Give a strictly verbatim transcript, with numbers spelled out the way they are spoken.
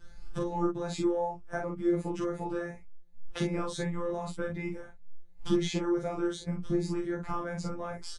The Lord bless you all. Have a beautiful, joyful day. King El Señor Los Bendiga. Please share with others and please leave your comments and likes.